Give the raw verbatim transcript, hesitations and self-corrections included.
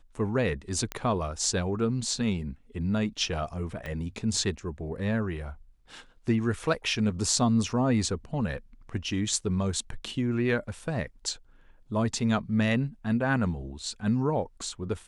for red is a colour seldom seen in nature over any considerable area. The reflection of the sun's rays upon it produced the most peculiar effect, lighting up men and animals and rocks with a